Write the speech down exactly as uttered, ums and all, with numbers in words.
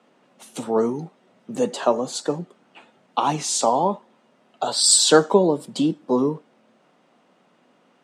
Through the telescope, I saw a circle of deep blue